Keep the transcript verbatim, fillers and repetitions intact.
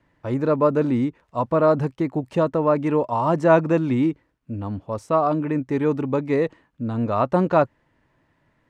ಹೈದ್ರಾಬಾದಲ್ಲಿ ಅಪರಾಧಕ್ಕೆ ಕುಖ್ಯಾತವಾಗಿರೋ ಆ ಜಾಗ್ದಲ್ಲಿ ನಮ್ ಹೊಸ ಅಂಗ್ಡಿನ್ ತೆರ್ಯೋದ್ರ್ ಬಗ್ಗೆ ನಂಗ್ ಆತಂಕ ಆಗ್ತಿದೆ.